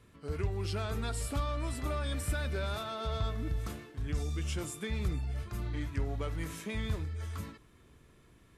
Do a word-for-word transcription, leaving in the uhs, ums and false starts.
Ruža na stolu s brojem sedam, ljubit će s dim i ljubavni film.